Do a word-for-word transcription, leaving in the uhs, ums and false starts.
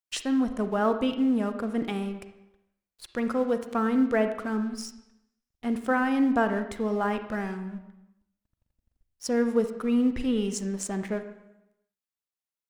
Wash them with the well-beaten yolk of an egg, sprinkle with fine breadcrumbs, and fry in butter to a light brown. Serve with green peas in the center of